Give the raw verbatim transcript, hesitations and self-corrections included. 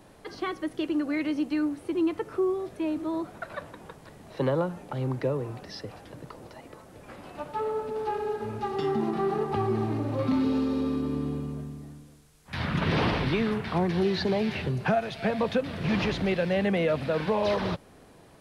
Much chance of escaping the weird as you do sitting at the cool table. Fenella, I am going to sit at the cool table. You are an hallucination. Harris Pemberton, you just made an enemy of the wrong...